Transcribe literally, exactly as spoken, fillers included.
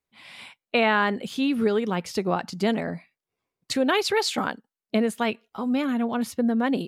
And he really likes to go out to dinner to a nice restaurant. And it's like, oh man, I don't want to spend the money.